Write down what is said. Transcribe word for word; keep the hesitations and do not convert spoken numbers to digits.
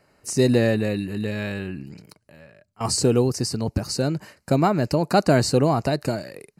Tu sais, le, le, le, le euh, en solo, tu sais, c'est une autre personne. Comment, mettons, quand tu as un solo en tête, quand,